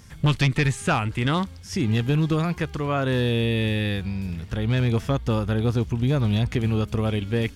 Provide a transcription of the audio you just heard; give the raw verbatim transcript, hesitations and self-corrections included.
molto interessanti, no? Sì, mi è venuto anche a trovare, tra i meme che ho fatto, tra le cose che ho pubblicato, mi è anche venuto a trovare il vecchio